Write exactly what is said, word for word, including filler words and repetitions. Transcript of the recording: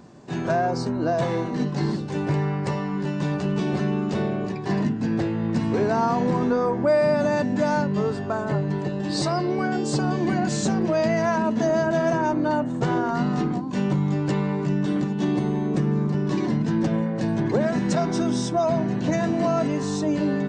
Passing lights. Well, I wonder where that driver's bound. Somewhere, somewhere, somewhere out there that I've not found. Where a touch of smoke and what it seems